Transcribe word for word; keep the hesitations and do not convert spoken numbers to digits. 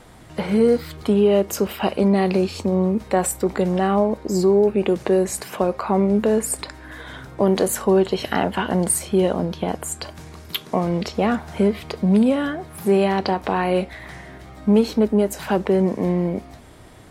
hilft dir zu verinnerlichen, dass du genau so, wie du bist, vollkommen bist, und es holt dich einfach ins Hier und Jetzt. Und ja, hilft mir sehr dabei, mich mit mir zu verbinden,